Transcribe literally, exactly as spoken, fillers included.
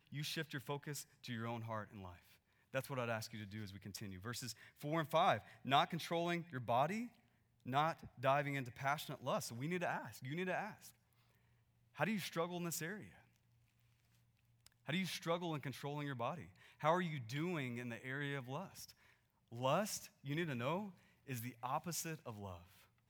You shift your focus to your own heart and life. That's what I'd ask you to do as we continue. Verses four and five, not controlling your body, not diving into passionate lust. So we need to ask, you need to ask, how do you struggle in this area? How do you struggle in controlling your body? How are you doing in the area of lust? Lust, you need to know, is the opposite of love.